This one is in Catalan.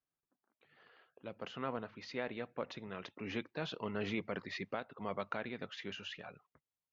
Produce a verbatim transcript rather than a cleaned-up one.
La persona beneficiària pot signar els projectes on hagi participat com a becària d'acció social.